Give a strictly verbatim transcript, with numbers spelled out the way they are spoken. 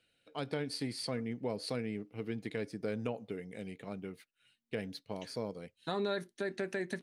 I don't see Sony. Well, Sony have indicated they're not doing any kind of Games Pass, are they? Oh no, they, they, they, they've